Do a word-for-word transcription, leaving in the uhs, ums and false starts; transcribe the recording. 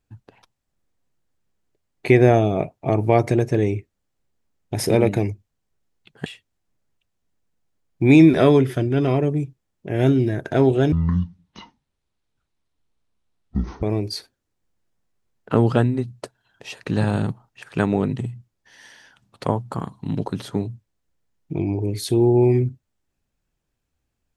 كده أربعة تلاتة ليا. أسألك مم. أنا. ماشي. مين أول فنان عربي غنى أو غنى في فرنسا؟ أو غنت. شكلها شكلها مغنية. أتوقع أم كلثوم. أم كلثوم.